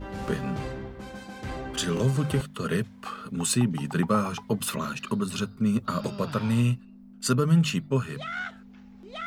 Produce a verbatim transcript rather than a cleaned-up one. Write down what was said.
skupin. Při lovu těchto ryb musí být rybář obzvlášť obezřetný a opatrný, sebemenší pohyb